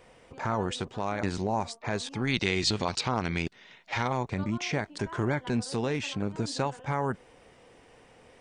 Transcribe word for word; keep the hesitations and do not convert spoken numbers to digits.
Power supply is lost, has three days of autonomy. How can be checked the correct installation of the self-powered